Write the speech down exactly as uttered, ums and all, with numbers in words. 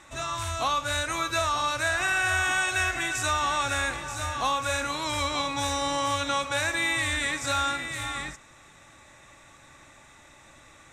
آبرو داره نمیذاره آبرومونو بریزن.